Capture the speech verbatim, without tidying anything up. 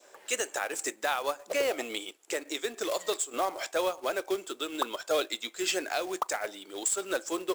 كده انت عرفت الدعوة جاية من مين. كان ايفنت لأفضل صناع محتوى وانا كنت ضمن المحتوى الإديوكيشن او التعليمي. وصلنا الفندق